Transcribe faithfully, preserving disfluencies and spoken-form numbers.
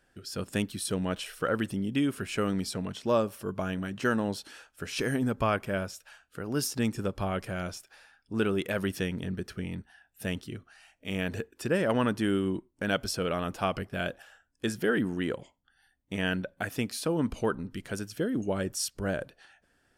So thank you so much for everything you do, for showing me so much love, for buying my journals, for sharing the podcast, for listening to the podcast, literally everything in between. Thank you. And today I want to do an episode on a topic that is very real and I think so important because it's very widespread.